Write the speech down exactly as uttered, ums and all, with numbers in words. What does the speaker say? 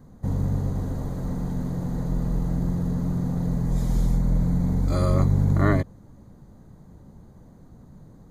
Uh, alright.